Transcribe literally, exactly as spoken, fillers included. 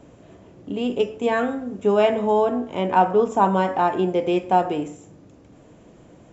Lee Ek Tieng Joan Hon and Abdul Samad are in the database